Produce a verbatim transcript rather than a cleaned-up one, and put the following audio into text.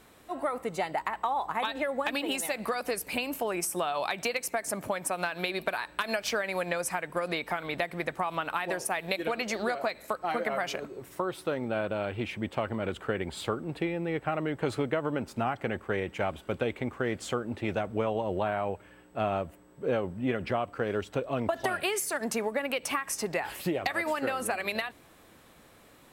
No growth agenda at all. I didn't I, hear one I mean, thing he said growth is painfully slow. I did expect some points on that, maybe, but I, I'm not sure anyone knows how to grow the economy. That could be the problem on either well, side. Nick, you know, what did you, real quick, for, quick I, impression? I, first thing that uh, he should be talking about is creating certainty in the economy, because the government's not going to create jobs, but they can create certainty that will allow uh, uh, you know, job creators to unclench. But there is certainty. We're going to get taxed to death. Yeah, everyone knows that. I mean, that.